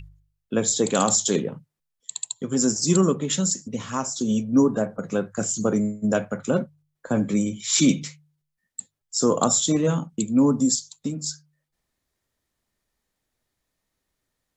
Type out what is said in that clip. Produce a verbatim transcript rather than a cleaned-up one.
let's take Australia. If it's a zero locations, it has to ignore that particular customer in that particular country sheet. So Australia, ignore these things.